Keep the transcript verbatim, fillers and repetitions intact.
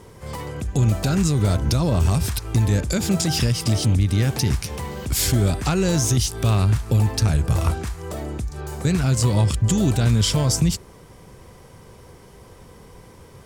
Und dann sogar dauerhaft in der öffentlich-rechtlichen Mediathek. Für alle sichtbar und teilbar. Wenn also auch du deine Chance nicht